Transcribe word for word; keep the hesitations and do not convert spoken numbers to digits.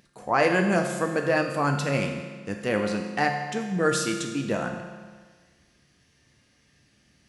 Quite enough from Madame Fontaine that there was an act of mercy to be done.